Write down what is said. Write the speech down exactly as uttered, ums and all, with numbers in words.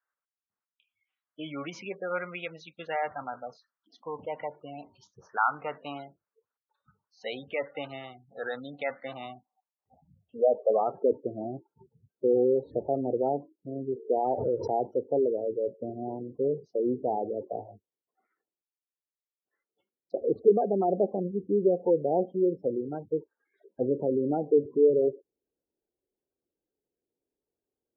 ये यूडीसी के पेपर में भी एमसीक्यूज आया था हमारे पास। इसको क्या कहते हैं? इस्तिस्लाम कहते हैं, सही कहते हैं, रनी कहते हैं या तवाफ कहते हैं। तो सफा मरवा में जो चार सात चक्कर लगाए जाते हैं उनको सही कहा जाता है। इसके बाद हमारे पास एमसीक्यूज है फॉर दैट ईयर सलीमा टुक हज़रत हलीमा टुक केयर ऑफ